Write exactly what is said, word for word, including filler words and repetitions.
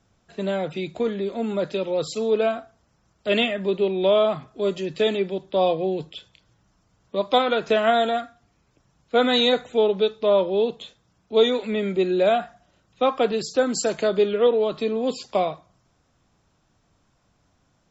في كل أمة رسولا أن اعبدوا الله واجتنبوا الطاغوت. وقال تعالى: فمن يكفر بالطاغوت ويؤمن بالله فقد استمسك بالعروة الوثقى